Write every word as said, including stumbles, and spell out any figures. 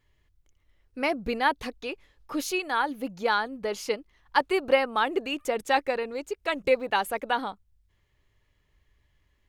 ਮੈਂ ਬਿਨਾਂ ਥੱਕੇ ਖ਼ੁਸ਼ੀ ਨਾਲ ਵਿਗਿਆਨ, ਦਰਸ਼ਨ ਅਤੇ ਬ੍ਰਹਿਮੰਡ ਦੀ ਚਰਚਾ ਕਰਨ ਵਿੱਚ ਘੰਟੇ ਬਿਤਾ ਸਕਦਾ ਹਾਂ।